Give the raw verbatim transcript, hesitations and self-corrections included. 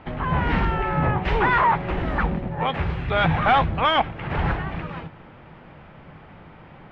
What the hell? Oh!